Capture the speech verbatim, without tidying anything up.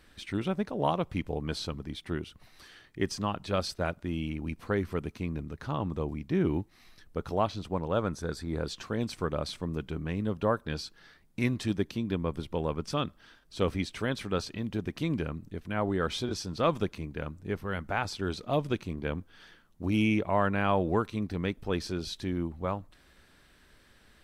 these truths. I think a lot of people miss some of these truths. It's not just that the we pray for the kingdom to come, though we do, but Colossians one eleven says he has transferred us from the domain of darkness into the kingdom of his beloved Son. So if he's transferred us into the kingdom, if now we are citizens of the kingdom, if we're ambassadors of the kingdom, we are now working to make places to, well,